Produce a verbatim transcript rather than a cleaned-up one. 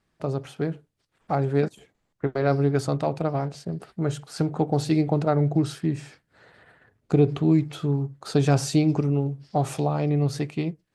Estás a perceber? Às vezes, a primeira obrigação está ao trabalho, sempre. Mas sempre que eu consigo encontrar um curso fixe, gratuito, que seja assíncrono, offline e não sei o quê,